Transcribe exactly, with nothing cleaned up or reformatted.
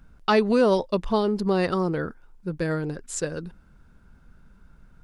"I will, upon my honor," the baronet said.